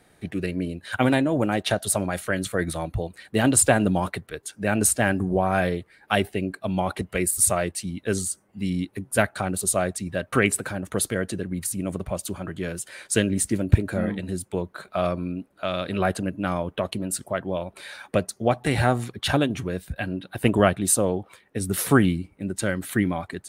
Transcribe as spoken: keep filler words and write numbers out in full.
do they mean? I mean, I know when I chat to some of my friends, for example, they understand the market bit. They understand why I think a market-based society is the exact kind of society that creates the kind of prosperity that we've seen over the past two hundred years. Certainly Steven Pinker mm. in his book, um, uh, Enlightenment Now, documents it quite well. But what they have a challenge with, and I think rightly so, is the free, in the term free market.